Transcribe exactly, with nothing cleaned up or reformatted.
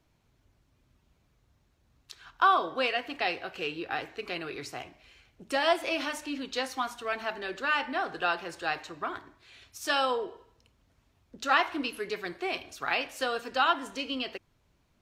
Oh, wait, I think I, okay, you, I think I know what you're saying. Does a husky who just wants to run have no drive? No, the dog has drive to run. So drive can be for different things, right? So if a dog is digging at the